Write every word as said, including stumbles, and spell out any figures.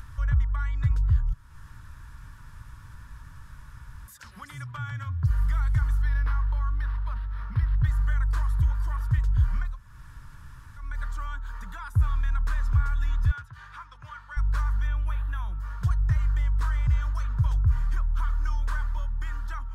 We need to bind them. God got me spinning out bar mitzvah. Myth be spread across to a CrossFit. Mega, Megatron. To God's son, man, I pledge my allegiance. I'm the one rap God's been waiting on. What they been praying and waiting for. Hip hop new rapper, Benjo.